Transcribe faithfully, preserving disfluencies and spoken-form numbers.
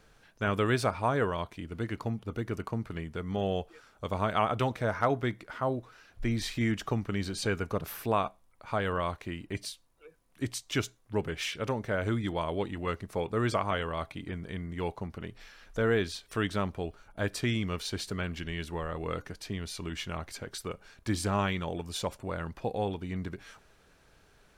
Now, there is a hierarchy. The bigger com- the bigger the company, the more of a high... I don't care how big, how these huge companies that say they've got a flat hierarchy, it's it's just rubbish. I don't care who you are, what you're working for. There is a hierarchy in, in your company. There is, for example, a team of system engineers where I work, a team of solution architects that design all of the software and put all of the individual...